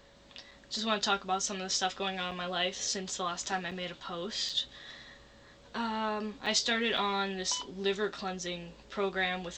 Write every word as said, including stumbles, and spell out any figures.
just want to talk about some of the stuff going on in my life since the last time I made a post. Um, I started on this liver cleansing program with